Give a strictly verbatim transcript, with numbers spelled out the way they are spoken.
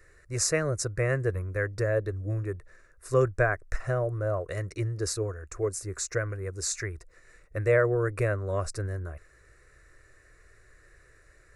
The assailants, abandoning their dead and wounded, flowed back pell-mell and in disorder towards the extremity of the street, and there were again lost in the night.